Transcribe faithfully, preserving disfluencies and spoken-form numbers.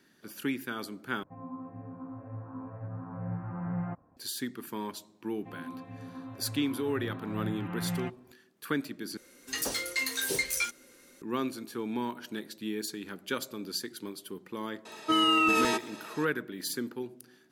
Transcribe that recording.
a three thousand pounds to superfast broadband. The scheme's already up and running in Bristol. twenty business runs until March next year, so you have just under six months to apply. We've made it incredibly simple.